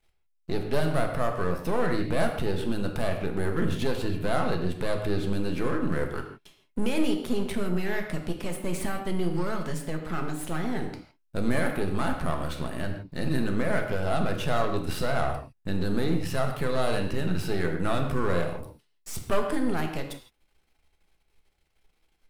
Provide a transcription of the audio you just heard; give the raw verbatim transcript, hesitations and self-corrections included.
If done by proper authority, baptism in the Packlet River is just as valid as baptism in the Jordan River. Many came to America because they saw the New World as their promised land. America is my promised land, and in America, I'm a child of the South. And to me, South Carolina and Tennessee are nonpareil. Spoken like a